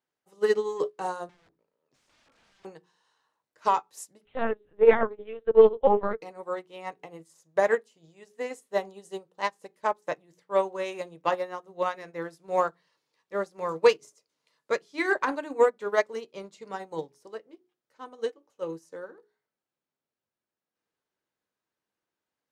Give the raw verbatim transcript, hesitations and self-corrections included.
little um, cups because they are reusable over and over again, and it's better to use this than using plastic cups that you throw away and you buy another one and there's more there's more waste. But here I'm going to work directly into my mold. So let me come a little closer.